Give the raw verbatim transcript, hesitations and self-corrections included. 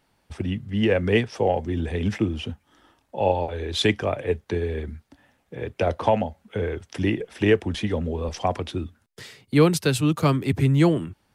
fordi vi er med for at ville have indflydelse og øh, sikre, at øh, der kommer øh, flere, flere politikområder fra partiet. I onsdags udkom Opinion,